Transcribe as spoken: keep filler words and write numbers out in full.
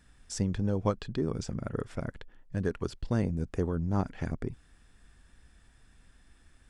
seemed to know what to do, as a matter of fact, and it was plain that they were not happy.